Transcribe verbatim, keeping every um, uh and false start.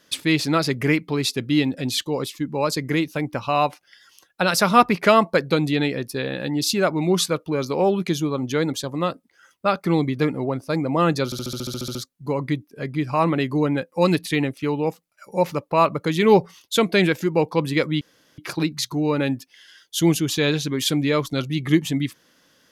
face, and that's a great place to be in, in Scottish football. That's a great thing to have. And it's a happy camp at Dundee United. Uh, and you see that with most of their players, they all look as though they're enjoying themselves. And that, that can only be down to one thing. The manager's got a good a good harmony going on the training field, off off the park. Because, you know, sometimes at football clubs you get wee cliques going and so-and-so says this about somebody else, and there's wee groups and wee